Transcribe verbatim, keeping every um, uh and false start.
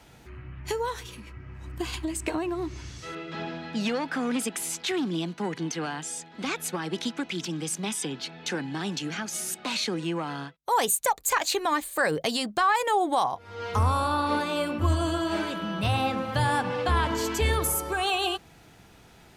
Who are you? What the hell is going on? Your call is extremely important to us. That's why we keep repeating this message, to remind you how special you are. Oi, stop touching my fruit. Are you buying or what? I would never budge till spring.